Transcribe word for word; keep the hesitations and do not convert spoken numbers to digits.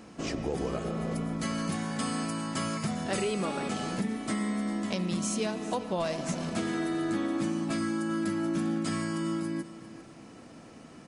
govora. Rimovanje. Emisija o poeziji.